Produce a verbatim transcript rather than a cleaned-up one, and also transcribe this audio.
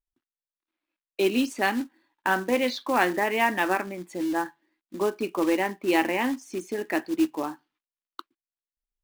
Elizan, Anberesko aldarea nabarmentzen da, gotiko berantiarrean zizelkaturikoa.